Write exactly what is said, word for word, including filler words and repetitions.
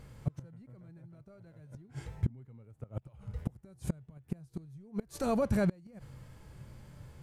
Donc, je suis habillé comme un animateur de radio. Puis moi, comme un restaurateur. Pourtant, tu fais un podcast audio, mais tu t'en vas travailler.